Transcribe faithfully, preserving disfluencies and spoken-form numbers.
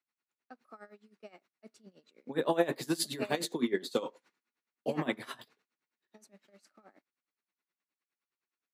a car, you get a teenager. Wait, oh yeah, because this is your okay. high school years, so... Yeah. Oh my god. That's my first car.